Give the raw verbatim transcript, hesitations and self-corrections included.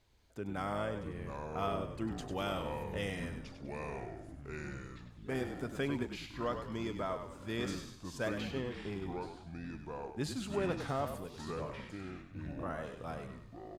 The nine, yeah. uh, through twelve, and man, the thing that struck me about this section is this is where the conflict starts, right? Like